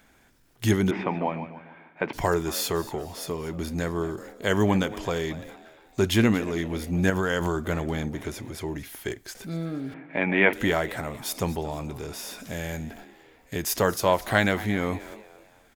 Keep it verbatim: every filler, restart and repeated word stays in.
given to someone that's part of this circle. So it was never, everyone that played legitimately was never ever going to win because it was already fixed. Mm. And the F B I kind of stumbled onto this. And it starts off kind of, you know,